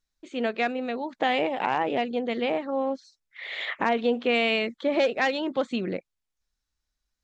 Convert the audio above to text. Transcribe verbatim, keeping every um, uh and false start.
sino que a mí me gusta es, ay, alguien de lejos, alguien que, que, alguien imposible.